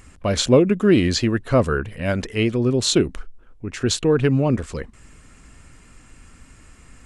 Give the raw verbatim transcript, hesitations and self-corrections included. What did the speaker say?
By slow degrees he recovered and ate a little soup, which restored him wonderfully.